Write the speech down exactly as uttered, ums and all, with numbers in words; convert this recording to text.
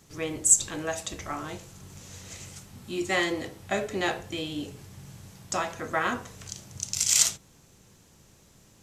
rinsed and left to dry. You then open up the diaper wrap